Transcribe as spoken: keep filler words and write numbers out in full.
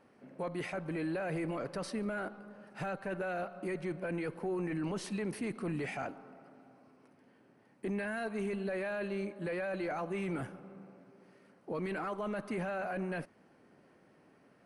وبحبل الله معتصما. هكذا يجب أن يكون المسلم في كل حال. إن هذه الليالي ليالي عظيمة، ومن عظمتها أن